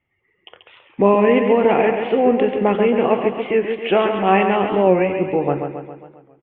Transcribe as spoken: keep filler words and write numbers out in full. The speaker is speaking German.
Maury wurde als Sohn des Marineoffiziers John Minor Maury geboren.